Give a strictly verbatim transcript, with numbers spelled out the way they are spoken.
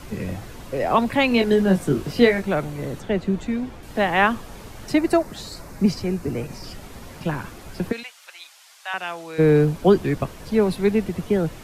øh, omkring øh, midnatstid, cirka klokken øh, treogtyve tyve, der er T V to's Michelle Bellage klar. Selvfølgelig, fordi der er der jo øh, rød løber. De har jo selvfølgelig dedikeret